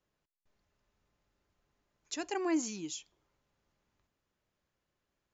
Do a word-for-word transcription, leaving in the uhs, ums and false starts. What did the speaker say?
че тормозишь